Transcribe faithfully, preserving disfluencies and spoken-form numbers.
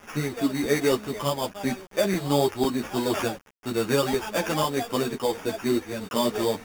seem to be able to come up with any noteworthy solution to the various economic, political, security, and cultural